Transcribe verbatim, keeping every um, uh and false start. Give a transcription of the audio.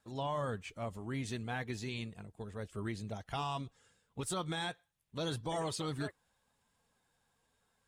Large of Reason Magazine, and of course writes for Reason dot com. What's up, Matt? Let us borrow some of your